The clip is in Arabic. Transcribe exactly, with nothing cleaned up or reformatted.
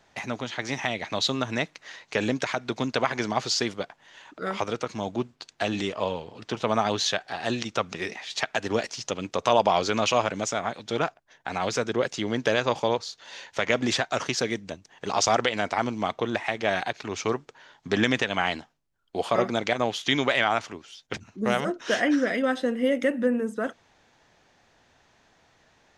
احنا ما كناش حاجزين حاجه، احنا وصلنا هناك. كلمت حد كنت بحجز معاه في الصيف بقى، اه. حضرتك موجود؟ قال لي اه. قلت له طب انا عاوز شقه. قال لي طب شقه دلوقتي؟ طب انت طلبه عاوزينها شهر مثلا؟ قلت له لا، انا عاوزها دلوقتي يومين ثلاثه وخلاص. فجاب لي شقه رخيصه جدا. الاسعار بقينا نتعامل مع كل حاجه اكل وشرب بالليميت اللي معانا، اه، وخرجنا رجعنا مبسوطين وباقي معانا فلوس. فاهمه؟ بالظبط، ايوه ايوه، عشان هي جت بالنسبه